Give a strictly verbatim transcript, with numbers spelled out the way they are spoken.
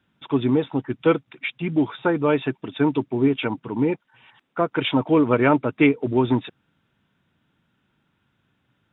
skozi mestno četrt Štibuh vsaj dvajset procentov povečan promet, kakršnakoli varianta te obvoznice.